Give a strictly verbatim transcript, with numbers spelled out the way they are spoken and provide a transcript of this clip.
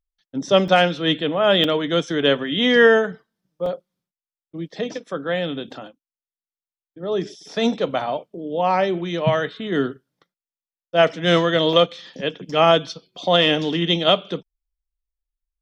And sometimes we can, well, you know, we go through it every year, but we take it for granted at times. We really think about why we are here. This afternoon, we're going to look at God's plan leading up to